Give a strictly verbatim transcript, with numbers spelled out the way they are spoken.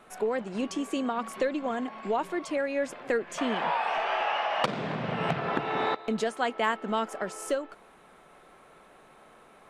Score, the U T C Mocs thirty-one, Wofford Terriers thirteen. And just like that, the Mocs are so